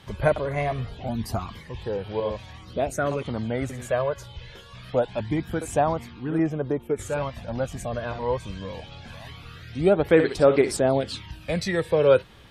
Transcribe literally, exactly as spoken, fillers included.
the pepper ham on top. Okay, well, that sounds like an amazing sandwich, but a Bigfoot sandwich really isn't a Bigfoot sandwich unless it's on an Amoroso's roll. Do you have a favorite tailgate sandwich? Enter your photo at